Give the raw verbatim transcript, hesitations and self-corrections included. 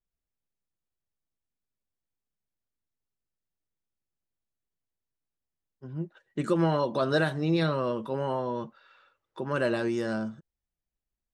Ujú. ¿Y cómo, cuando eras niño, cómo, cómo era la vida?